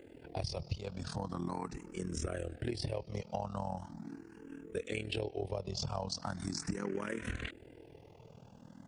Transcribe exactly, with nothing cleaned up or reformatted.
as appear before the Lord in Zion. Please help me honor the angel over this house and his dear wife.